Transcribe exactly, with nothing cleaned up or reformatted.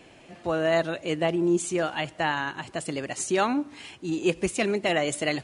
poder eh, dar inicio a esta, a esta celebración y, y especialmente agradecer a los